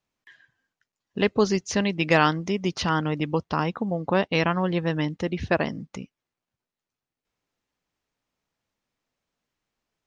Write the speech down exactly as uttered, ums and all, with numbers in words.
Le posizioni di Grandi, di Ciano e di Bottai comunque erano lievemente differenti.